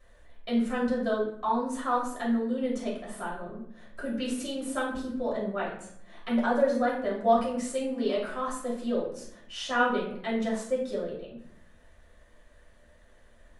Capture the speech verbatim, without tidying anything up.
In front of the almshouse and the lunatic asylum could be seen some people in white, and others like them walking singly across the fields, shouting and gesticulating.